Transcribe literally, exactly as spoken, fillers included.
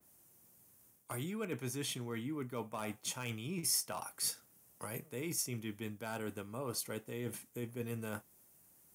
are you in a position where you would go buy Chinese stocks, right? They seem to have been battered the most, right? They have, they've been in the